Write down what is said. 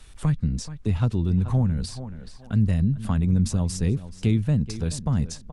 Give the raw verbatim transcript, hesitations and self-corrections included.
Frightened, they huddled in the corners, and then, finding themselves safe, gave vent to their spite.